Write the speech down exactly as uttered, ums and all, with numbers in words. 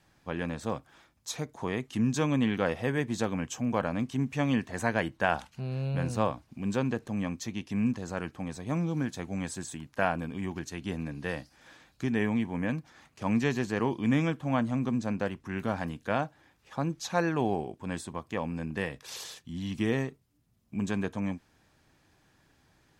관련해서 체코의 김정은 일가의 해외 비자금을 총괄하는 김평일 대사가 있다면서 음. 문 전 대통령 측이 김 대사를 통해서 현금을 제공했을 수 있다는 의혹을 제기했는데 그 내용이 보면 경제 제재로 은행을 통한 현금 전달이 불가하니까 현찰로 보낼 수밖에 없는데 이게 문 전 대통령